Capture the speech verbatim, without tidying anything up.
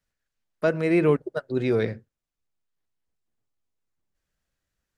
पर मेरी रोटी तंदूरी होए।